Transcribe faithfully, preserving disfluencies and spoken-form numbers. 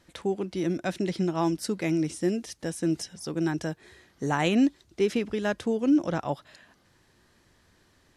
Tore, die im öffentlichen Raum zugänglich sind. Das sind sogenannte Laiendefibrillatoren oder auch